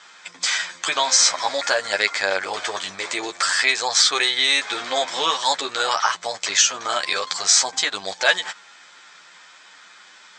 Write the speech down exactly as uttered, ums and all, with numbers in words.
Prudence en montagne avec le retour d'une météo très ensoleillée. De nombreux randonneurs arpentent les chemins et autres sentiers de montagne.